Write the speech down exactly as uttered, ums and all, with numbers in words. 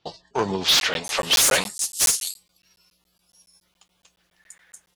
remove string from string.